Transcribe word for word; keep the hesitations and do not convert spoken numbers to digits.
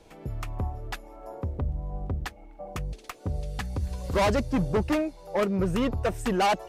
project की booking और मजीद तफसीलात